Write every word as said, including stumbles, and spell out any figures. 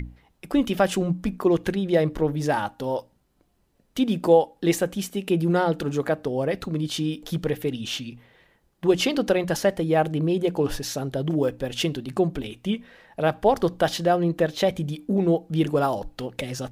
E quindi ti faccio un piccolo trivia improvvisato. Ti dico le statistiche di un altro giocatore, tu mi dici chi preferisci. duecentotrentasette yard di media col sessantadue per cento di completi, rapporto touchdown intercetti di uno virgola otto, che è